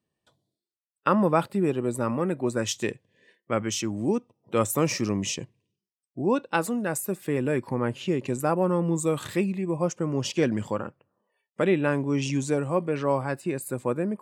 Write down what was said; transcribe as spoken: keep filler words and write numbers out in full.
اما وقتی بره به زمان گذشته و بشه وود، داستان شروع میشه. وود از اون دسته فعلای کمکیه که زبان آموزا خیلی باهاش به مشکل میخورن، ولی لنگویج یوزرها به راحتی استفاده میکنن